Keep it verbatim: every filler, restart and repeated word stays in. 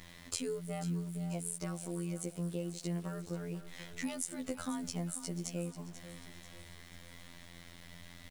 Two of them, moving as stealthily as if engaged in a burglary, transferred the contents to the table.